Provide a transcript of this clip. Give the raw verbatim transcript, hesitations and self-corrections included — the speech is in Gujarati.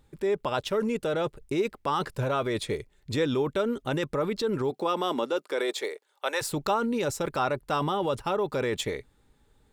તે પાછળની તરફ એક પાંખ ધરાવે છે જે લોટન અને પ્રવિચન રોકવામાં મદદ કરે છે અને સુકાનની અસરકારકતામાં વધારો કરે છે.